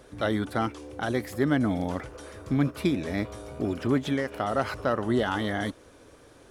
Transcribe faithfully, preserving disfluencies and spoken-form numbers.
Tayuta, Alex de Menor, Montile, وجوجلي قارخ ترويعي